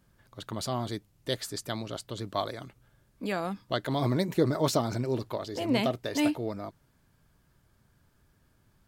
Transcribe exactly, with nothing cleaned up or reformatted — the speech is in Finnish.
koska mä saan siitä tekstistä ja musasta tosi paljon. Joo. Vaikka mä, niin, kyllä mä osaan sen ulkoa, siis niin, mun tarvitsee sitä niin. kuunnella.